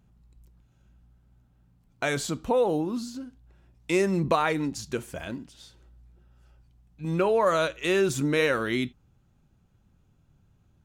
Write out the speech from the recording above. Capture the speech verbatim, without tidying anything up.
I suppose, in Biden's defense, Nora is married